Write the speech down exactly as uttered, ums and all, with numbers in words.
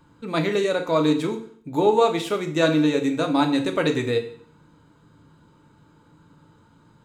ಮಹಿಳೆಯರ ಕಾಲೇಜು ಗೋವಾ ವಿಶ್ವವಿದ್ಯಾನಿಲಯದಿಂದ ಮಾನ್ಯತೆ ಪಡೆದಿದೆ.